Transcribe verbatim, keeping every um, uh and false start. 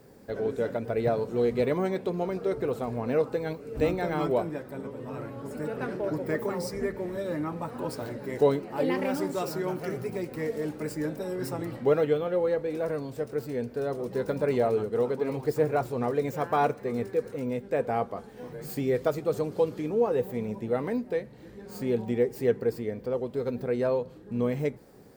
de alcantarillado. Lo que queremos en estos momentos es que los sanjuaneros tengan, tengan no, agua. Alcalde, usted, usted coincide con él en ambas cosas, en que con, hay una renuncia. situación crítica y que el presidente debe salir. Bueno, yo no le voy a pedir la renuncia al presidente de Aguas de Alcantarillado. Yo creo que tenemos que ser razonables en esa parte, en, este, en esta etapa. Si esta situación continúa, definitivamente, si el, direct, si el presidente de Aguas de Alcantarillado no es